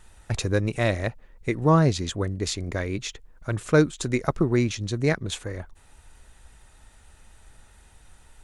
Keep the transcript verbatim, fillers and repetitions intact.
Lighter than the air, it rises when disengaged and floats to the upper regions of the atmosphere.